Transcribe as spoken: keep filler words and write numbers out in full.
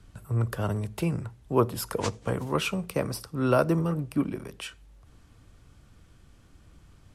and carnitine were discovered by Russian chemist Vladimir Gulevich.